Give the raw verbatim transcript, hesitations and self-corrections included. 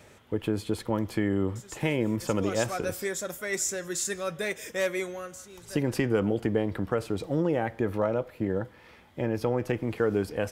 which is just going to tame some of the S's. So you can see the multiband compressor is only active right up here, and it's only taking care of those S